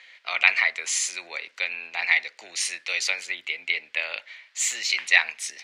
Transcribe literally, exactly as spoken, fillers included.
呃蓝海的思维跟蓝海的故事，对，算是一点点的私心这样子。